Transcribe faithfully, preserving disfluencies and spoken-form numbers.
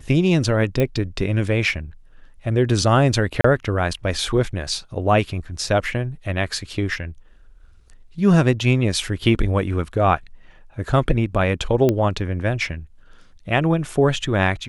Athenians are addicted to innovation, and their designs are characterized by swiftness, alike in conception and execution. You have a genius for keeping what you have got, accompanied by a total want of invention, and when forced to act,